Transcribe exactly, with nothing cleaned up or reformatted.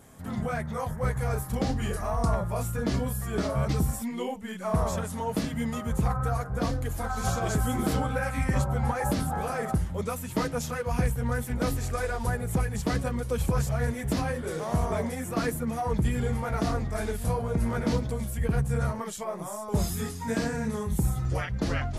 Wack, noch wacker als Tobi, ah, was denn los hier? Das ist ein No-Beat, ah. Scheiß mal auf Liebe, Miebe, Takte, Akte, abgefuckte Scheiß. Ich bin so Larry, ich bin meistens breit. Und dass ich weiter schreibe, heißt im Einzelnen, dass ich leider meine Zeit nicht weiter mit euch Fleischeiern hier teile. ah. Langnese, Eis im Haar und Gel in meiner Hand. Eine Frau in meinem Mund und Zigarette an meinem Schwanz. ah. Und sie nennen uns Wack Rap.